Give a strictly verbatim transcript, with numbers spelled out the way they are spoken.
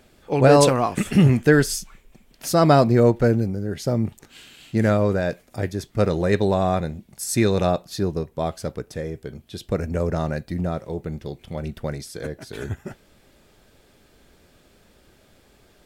All well, bets are off. There's some out in the open, and then there's some, you know, that I just put a label on and seal it up, seal the box up with tape, and just put a note on it. Do not open till twenty twenty-six. Or